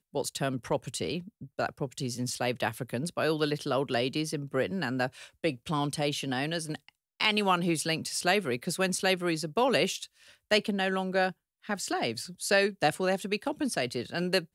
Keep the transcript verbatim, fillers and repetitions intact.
what's termed property, that property is enslaved Africans, by all the little old ladies in Britain and the big plantation owners and anyone who's linked to slavery, because when slavery is abolished, they can no longer have slaves. So therefore they have to be compensated. And the